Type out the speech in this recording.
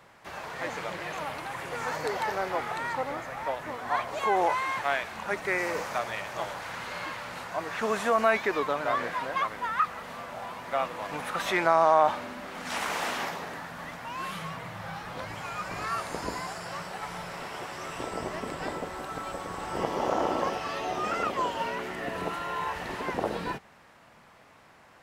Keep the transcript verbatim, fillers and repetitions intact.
こう背景ダメ。あの表示はないけどダメなんですね。難しいな。